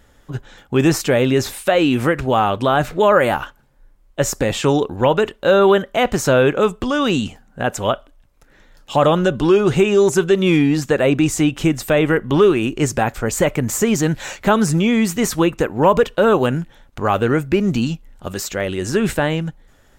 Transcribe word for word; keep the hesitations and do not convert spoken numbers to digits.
with Australia's favourite wildlife warrior. A special Robert Irwin episode of Bluey, that's what. Hot on the blue heels of the news that A B C Kids' favourite Bluey is back for a second season, comes news this week that Robert Irwin, brother of Bindi, of Australia Zoo fame,